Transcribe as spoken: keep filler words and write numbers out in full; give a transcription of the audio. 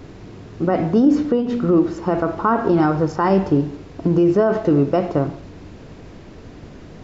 But these fringe groups have a part in our society and deserve to be better.